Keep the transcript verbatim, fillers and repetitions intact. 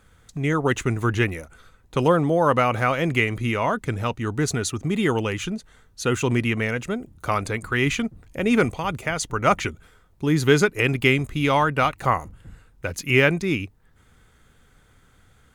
near Richmond, Virginia. To learn more about how Endgame P R can help your business with media relations, social media management, content creation, and even podcast production, please visit endgame p r dot com. That's E N D